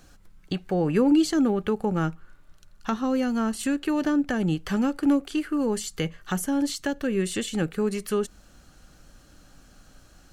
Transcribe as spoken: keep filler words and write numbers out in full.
一方、容疑者の男が母親が宗教団体に多額の寄付をして破産したという趣旨の供述を